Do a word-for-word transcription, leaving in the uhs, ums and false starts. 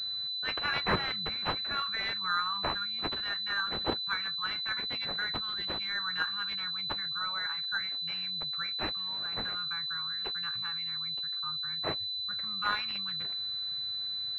Like Kevin said, due to COVID, we're all so used to that now. It's just a part of life. Everything is virtual this year. We're not having our winter grower. I've heard it named Grape School by some of our growers. We're not having our winter conference. We're combining with the